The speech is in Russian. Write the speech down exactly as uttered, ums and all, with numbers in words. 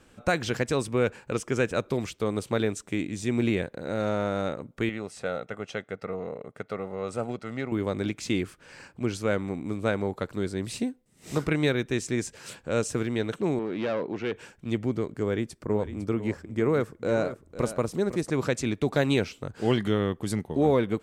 Также хотелось бы рассказать о том, что на Смоленской земле э, появился такой человек, которого, которого зовут в миру Иван Алексеев. Мы же знаем, мы знаем его как Noise эм си. Например, это если из э, современных, ну, я уже не буду говорить про говорить других про героев. Э, про спортсменов, если вы хотели, то, конечно. Ольга Кузенкова. Ольга